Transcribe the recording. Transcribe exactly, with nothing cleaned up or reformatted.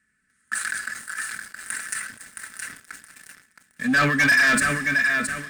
And now we're gonna have, now we're gonna have, now we're